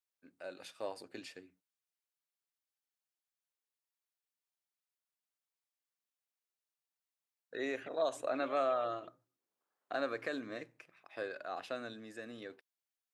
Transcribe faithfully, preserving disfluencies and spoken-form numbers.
ال الأشخاص وكل شيء. إيه خلاص أنا ب أنا باكلمِك ح عشان الميزانية وك